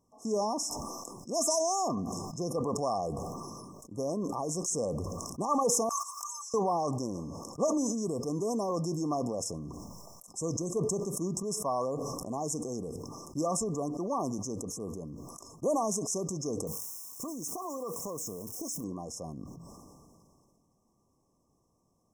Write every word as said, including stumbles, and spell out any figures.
he asked. Yes, I am, Jacob replied. Then Isaac said, Now my son, the wild game. Let me eat it, and then I will give you my blessing. So Jacob took the food to his father, and Isaac ate it. He also drank the wine that Jacob served him. Then Isaac said to Jacob, Please come a little closer and kiss me, my son.